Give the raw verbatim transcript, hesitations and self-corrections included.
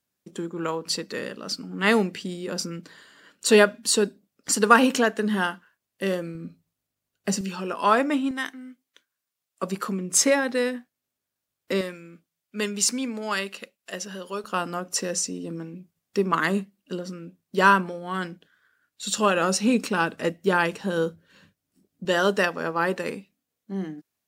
du ikke har lov til det, eller sådan, hun er jo en pige, og sådan. Så, jeg, så, så det var helt klart den her, øhm, altså vi holder øje med hinanden, og vi kommenterer det, øhm, men hvis min mor ikke altså, havde ryggrad nok til at sige, jamen, det er mig, eller sådan, jeg er moren, så tror jeg da også helt klart, at jeg ikke havde været der, hvor jeg var i dag. Mm.